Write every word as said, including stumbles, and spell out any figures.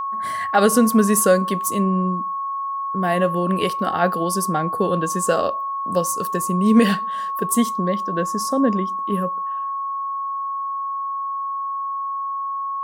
Aber sonst muss ich sagen, gibt's in meiner Wohnung echt nur ein großes Manko und das ist auch was, auf das ich nie mehr verzichten möchte, und das ist Sonnenlicht. Ich hab